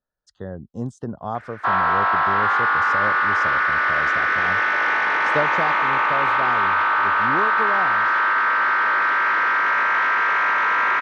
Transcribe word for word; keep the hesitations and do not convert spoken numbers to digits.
Secure an instant offer from a local dealership or sell it yourself on cars dot com. Start tracking your car's value with your garage.